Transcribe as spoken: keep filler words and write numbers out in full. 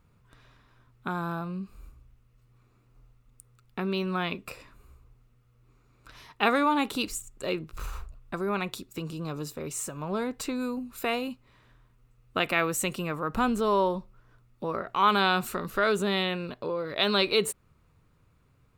Um, I mean, like, everyone I keep, I, everyone I keep thinking of is very similar to Faye. Like, I was thinking of Rapunzel, or Anna from Frozen, or, and, like, it's,